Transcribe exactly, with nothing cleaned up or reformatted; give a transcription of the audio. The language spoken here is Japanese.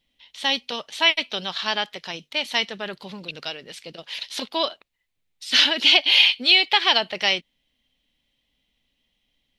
サイト、サイトの原って書いて、サイトバル古墳群とかあるんですけど、そこ、それで、ニュータハラって書いて、